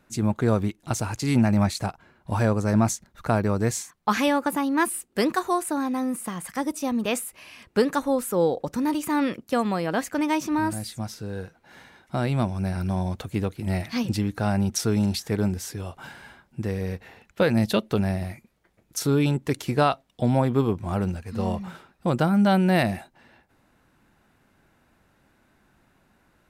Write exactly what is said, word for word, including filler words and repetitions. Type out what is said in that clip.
木曜日朝はちじになりました。おはようございます。深川亮です。おはようございます。文化放送アナウンサー坂口亜美です。文化放送お隣さん、今日もよろしくお願いします。お願いします。あ今もねあの時々ね耳鼻科に通院してるんですよ。でやっぱりねちょっとね通院って気が重い部分もあるんだけど、うん、でもだんだんね